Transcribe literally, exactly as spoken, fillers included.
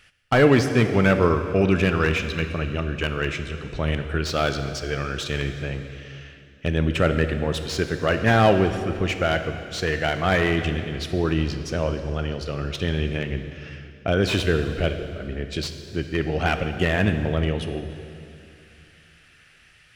I always think whenever older generations make fun of younger generations or complain or criticize them and say they don't understand anything, and then we try to make it more specific right now with the pushback of, say, a guy my age and in his forties and say, oh, these millennials don't understand anything. And uh, that's just very repetitive. I mean, it's just that it will happen again, and millennials will